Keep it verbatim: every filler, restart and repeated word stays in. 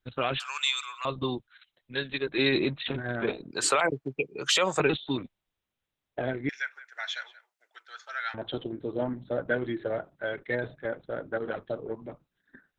صراحه روني ورونالدو، الناس دي كانت ايه انت شايف؟ آه، الصراحه كنت شايفه فريق اسطوري. آه، جدا كنت بعشقه، وكنت بتفرج على ماتشاته بانتظام، سواء دوري سواء آه، كاس سواء دوري ابطال اوروبا.